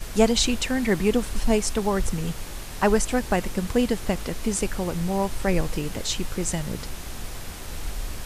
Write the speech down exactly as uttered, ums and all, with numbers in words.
Yet as she turned her beautiful face towards me, I was struck by the complete effect of physical and moral frailty that she presented.